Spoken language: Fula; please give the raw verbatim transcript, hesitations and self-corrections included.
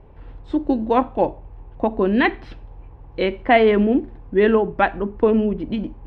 suku gorko koko natti e kaye mum welo baɗɗo ponuji ɗiɗi